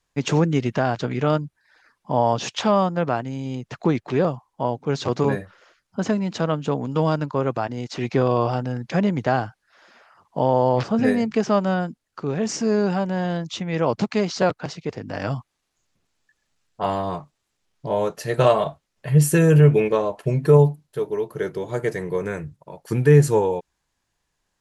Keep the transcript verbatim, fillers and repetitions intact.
좋은 일이다. 좀 이런 어, 추천을 많이 듣고 있고요. 어, 그래서 저도 네. 선생님처럼 좀 운동하는 거를 많이 즐겨하는 편입니다. 어, 네. 선생님께서는 그 헬스하는 취미를 어떻게 시작하시게 됐나요? 아, 어, 제가 헬스를 뭔가 본격적으로 그래도 하게 된 거는 어, 군대에서